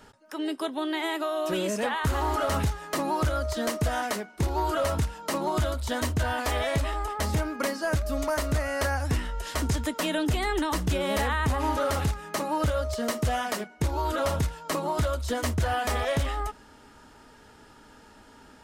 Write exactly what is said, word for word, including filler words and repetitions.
Con mi cuerpo un egoísta. Puro, puro chantaje, puro, puro chantaje. Siempre es a tu manera. Yo te quiero aunque no quieras. Puro, puro chantaje, puro, puro chantaje.